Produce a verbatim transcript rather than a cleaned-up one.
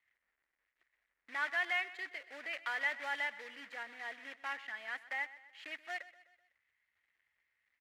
नागालैंड च ते ओह्दे आलै दुआलै बोली जाने आह्लियें भाशाएं आस्तै शेफर